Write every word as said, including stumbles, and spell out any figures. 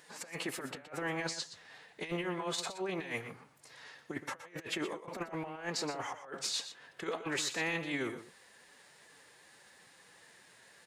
thank you for gathering us in your most holy name. We pray that you open our minds and our hearts to understand you